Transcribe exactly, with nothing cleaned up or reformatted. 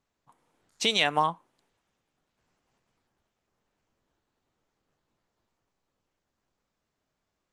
今年吗？